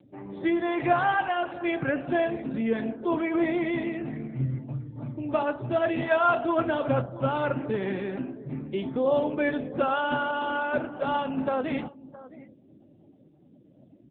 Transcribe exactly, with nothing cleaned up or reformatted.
Si negaras mi presencia en tu vivir, bastaría con abrazarte y conversar tanta dicha.